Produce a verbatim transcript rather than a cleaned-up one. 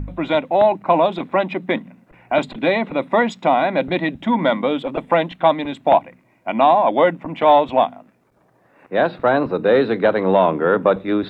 represent all colors of French opinion, has today for the first time admitted two members of the French Communist Party. And now, a word from Charles Lyon. Yes, friends, the days are getting longer, but you